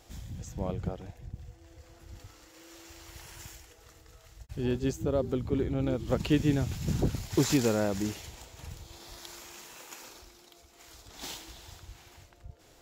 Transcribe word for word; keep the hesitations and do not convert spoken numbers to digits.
इस्तेमाल कर रहे हैं। ये जिस तरह बिल्कुल इन्होंने रखी थी ना उसी तरह है अभी।